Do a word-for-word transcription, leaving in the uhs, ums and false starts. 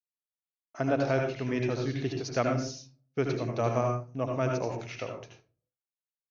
Anderthalb Kilometer südlich des Dammes wird die Ondava nochmals aufgestaut.